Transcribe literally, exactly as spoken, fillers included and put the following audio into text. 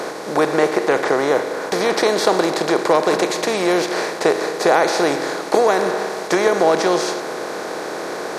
would make it their career. If you train somebody to do it properly, it takes two years to, to actually go in, do your modules,